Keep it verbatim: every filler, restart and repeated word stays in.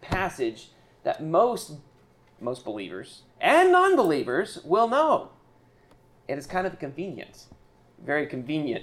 passage that most, most believers and non-believers will know. It is kind of convenient, very convenient